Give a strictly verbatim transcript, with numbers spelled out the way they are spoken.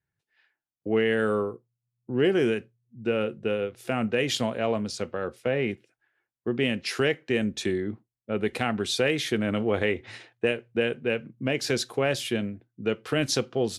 where really the the the foundational elements of our faith, we're being tricked into uh, the conversation in a way that that that makes us question the principles